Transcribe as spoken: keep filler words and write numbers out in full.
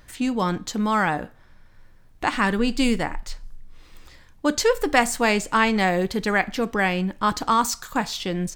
if you want tomorrow. But how do we do that? Well, two of the best ways I know to direct your brain are to ask questions